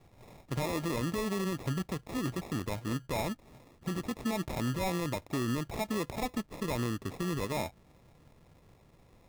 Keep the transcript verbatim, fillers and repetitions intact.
다음에 연결고리는 전부터 쭉 있었습니다. 일단 현재 토트넘 단장을 맡고 있는 파비오 파라티치라는 그 소유자가